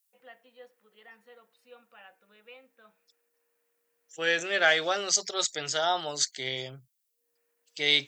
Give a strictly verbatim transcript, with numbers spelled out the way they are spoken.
¿Qué platillos pudieran ser opción para tu evento? Pues mira, igual nosotros pensábamos que, que